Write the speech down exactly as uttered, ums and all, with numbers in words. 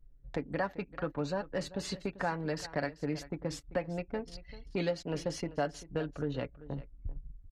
gràfic proposat especificant les característiques tècniques i les necessitats del projecte.